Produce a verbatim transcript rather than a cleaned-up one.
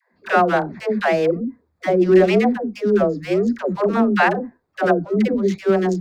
Prova fefaent de lliurament efectiu dels béns que formen part de la contribució en